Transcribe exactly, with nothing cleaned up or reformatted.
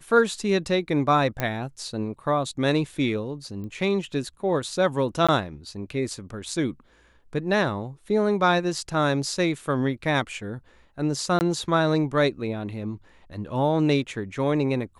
First he had taken bypaths and crossed many fields and changed his course several times in case of pursuit, but now, feeling by this time safe from recapture, and the sun smiling brightly on him, and all nature joining in a